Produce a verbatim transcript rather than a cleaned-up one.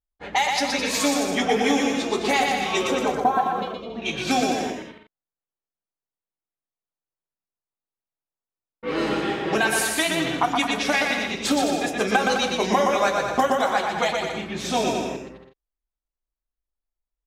Actually assume you immune to a cavity until your body immediately exudes. When I spit, I'm giving tragedy to tune. It's the melody for murder, like a burger hydract to be consumed.